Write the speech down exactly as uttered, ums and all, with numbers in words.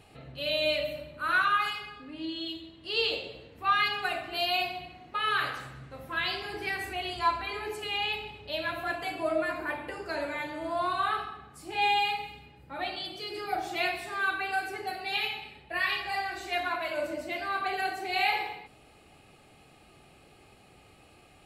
If I, we, it. Five એટલે પાંચ. તો ફાઈવ નું જે સ્પેલિંગ આપેલું છે એમાં ફરતે ગોળમાં ઘાટું કરવાનું છે. હવે નીચે જો શેપ શું આપેલો છે તમને? ટ્રાયેંગલ નો શેપ આપેલો છે. શેનો આપેલો છે?